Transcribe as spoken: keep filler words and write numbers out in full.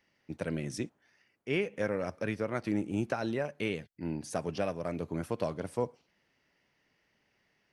in tre mesi, e ero a- ritornato in, in Italia e mh, stavo già lavorando come fotografo